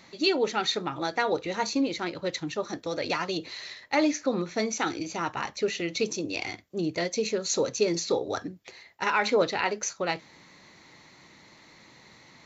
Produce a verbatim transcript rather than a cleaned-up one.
业务上是忙了，但我觉得他心理上也会承受很多的压力。 Alex 跟我们分享一下吧，就是这几年你的这些所见所闻，而且我知道 Alex 后来